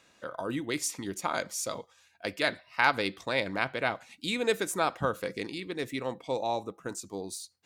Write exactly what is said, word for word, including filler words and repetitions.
or are you wasting your time? So again, have a plan, map it out, even if it's not perfect. And even if you don't pull all the principles